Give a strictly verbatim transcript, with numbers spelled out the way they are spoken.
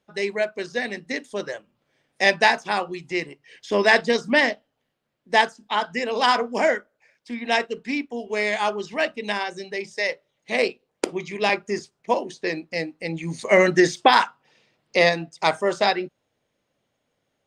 they represent and did for them. And that's how we did it. So that just meant that's I did a lot of work to unite the people, where I was recognized and they said, hey, would you like this post? And, and, and you've earned this spot. And I first had